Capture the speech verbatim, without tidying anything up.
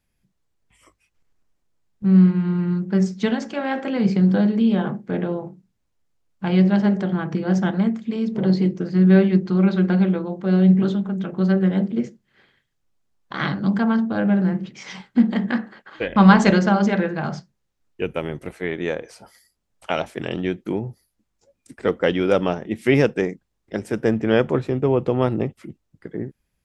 Mm, pues yo no es que vea televisión todo el día, pero hay otras alternativas a Netflix, pero si entonces veo YouTube, resulta que luego puedo incluso encontrar cosas de Netflix. Ah, nunca más poder ver Netflix. Sí, Vamos a ser osados y arriesgados. yo también preferiría eso. A la final en YouTube creo que ayuda más. Y fíjate, el setenta y nueve por ciento votó más Netflix. Increíble.